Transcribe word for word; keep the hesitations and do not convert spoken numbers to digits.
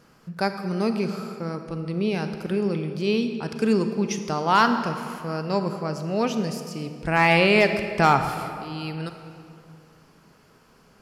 Как многих, пандемия открыла людей, открыла кучу талантов, новых возможностей, проектов.